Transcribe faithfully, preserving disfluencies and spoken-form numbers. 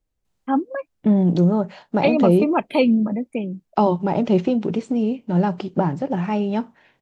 thấm ấy. Ừ, đúng rồi. Mà Ê, em nhưng mà phim thấy hoạt hình mà nó kì. ờ mà em thấy phim của Disney ấy, nó làm kịch bản rất là hay nhá.